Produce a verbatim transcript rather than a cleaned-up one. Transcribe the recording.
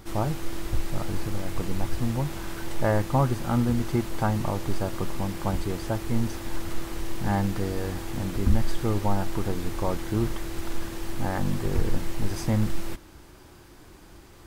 five. Uh, this is I put the maximum one. Uh, count is unlimited. Time out is I put one point zero seconds, and uh, and the next row one I put as record root, and uh, it's the same